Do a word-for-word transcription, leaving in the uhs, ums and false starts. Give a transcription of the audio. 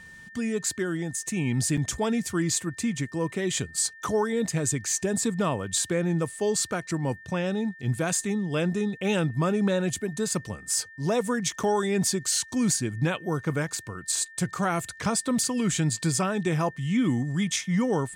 Experienced teams in twenty-three strategic locations. Corient has extensive knowledge spanning the full spectrum of planning, investing, lending, and money management disciplines. Leverage Corient's exclusive network of experts to craft custom solutions designed to help you reach your